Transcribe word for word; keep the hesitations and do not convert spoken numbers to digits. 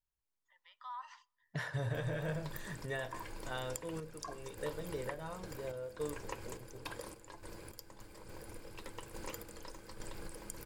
Về bế con. Nha, à, tôi tôi cũng nghĩ tới vấn đề đó đó. Giờ tôi cũng, cũng, cũng